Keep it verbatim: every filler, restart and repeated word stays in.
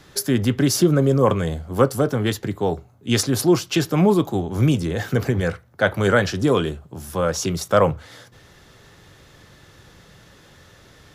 Депрессивно-минорные. Вот в этом весь прикол. Если слушать чисто музыку в миди, например, как мы раньше делали в семьдесят втором,